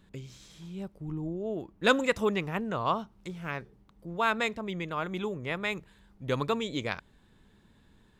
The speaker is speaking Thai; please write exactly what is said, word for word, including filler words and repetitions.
ไอ้เหี้ยกูรู้แล้วมึงจะทนอย่างนั้นเหรอไอ้ห่ากูว่าแม่งถ้ามีเมียน้อยแล้วมีลูกอย่างเงี้ยแม่งเดี๋ยวมันก็มีอีกอ่ะ